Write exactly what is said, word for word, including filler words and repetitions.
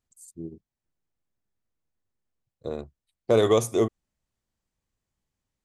Sim. É. Cara, eu gosto, eu